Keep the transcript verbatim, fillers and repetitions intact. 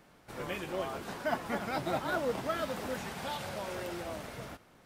It made a noise. I would rather push a cop car in, y'all.